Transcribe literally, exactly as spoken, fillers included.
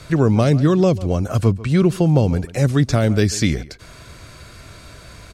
to remind your loved one of a beautiful moment every time they see it.